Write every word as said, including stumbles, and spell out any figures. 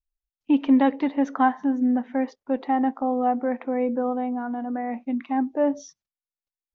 He conducted his classes in the first Botanical Laboratory building on an American campus.